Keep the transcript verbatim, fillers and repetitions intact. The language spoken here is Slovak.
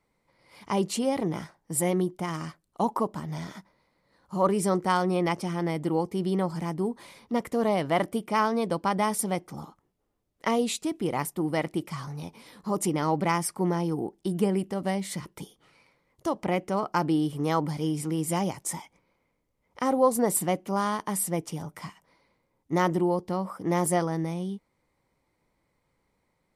Aj čierna, zemitá, okopaná, horizontálne naťahané drôty vinohradu, na ktoré vertikálne dopadá svetlo. Aj štepy rastú vertikálne, hoci na obrázku majú igelitové šaty. To preto, aby ich neobhrízli zajace. A rôzne svetlá a svetielka. Na drôtoch, na zelenej,